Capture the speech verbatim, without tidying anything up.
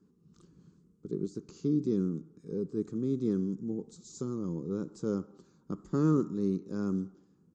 But it was the comedian, uh, the comedian Mort Sahlauer that uh, apparently um,